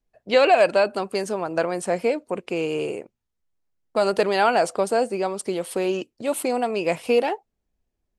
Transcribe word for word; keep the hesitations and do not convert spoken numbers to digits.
Yo la verdad no pienso mandar mensaje porque cuando terminaron las cosas, digamos que yo fui, yo fui una migajera